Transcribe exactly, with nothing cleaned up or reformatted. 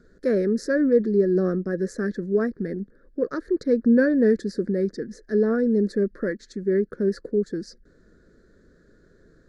Game, so readily alarmed by the sight of white men, will often take no notice of natives, allowing them to approach to very close quarters.